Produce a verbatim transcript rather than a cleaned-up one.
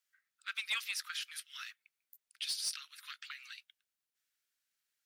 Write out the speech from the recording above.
I think the obvious question is why. Just to start with quite plainly.